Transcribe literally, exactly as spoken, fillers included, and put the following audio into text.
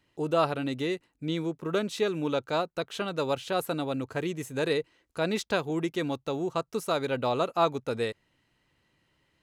ಉದಾಹರಣೆಗೆ, ನೀವು ಪ್ರುಡೆನ್ಶಿಯಲ್ ಮೂಲಕ ತಕ್ಷಣದ ವರ್ಷಾಶನವನ್ನು ಖರೀದಿಸಿದರೆ, ಕನಿಷ್ಠ ಹೂಡಿಕೆ ಮೊತ್ತವು ಹತ್ತು ಸಾವಿರ ಡಾಲರ್ ಆಗುತ್ತದೆ.